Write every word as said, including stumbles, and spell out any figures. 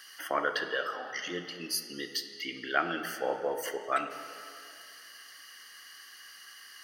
forderte der Rangierdienst mit dem langen Vorbau voran.